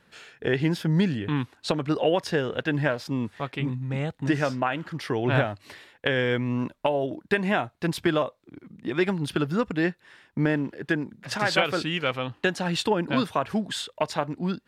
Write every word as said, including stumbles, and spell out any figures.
øh, hendes familie, mm. som er blevet overtaget af den her sådan... Fucking madness. Det her mind control ja. her. Øhm, og den her, den spiller, jeg ved ikke om den spiller videre på det, men den tager, det er i hvert fald, at sige, i hvert fald. Den tager historien ja. ud fra et hus og tager den ud